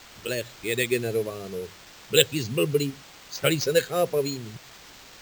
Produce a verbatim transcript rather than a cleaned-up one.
Blech je degenerováno, blechy zblblý, stali se nechápavými.